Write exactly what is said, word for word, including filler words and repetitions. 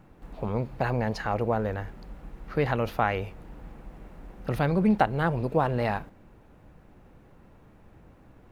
ผมต้องไปทำงานเช้าทุกวันเลยนะเพื่อทันรถไฟรถไฟมันก็วิ่งตัดหน้าผมทุกวันเลยอะ